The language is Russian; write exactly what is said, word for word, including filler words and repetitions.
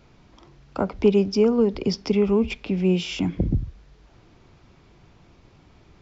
как переделают из три ручки вещи